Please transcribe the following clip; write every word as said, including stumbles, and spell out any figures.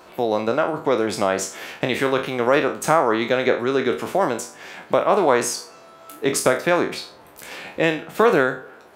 and the network weather is nice, and if you're looking right at the tower, you're going to get really good performance, but otherwise, expect failures. And further,